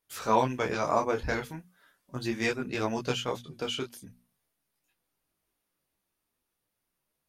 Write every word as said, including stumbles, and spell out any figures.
Frauen bei ihrer Arbeit helfen und sie während ihrer Mutterschaft unterstützen.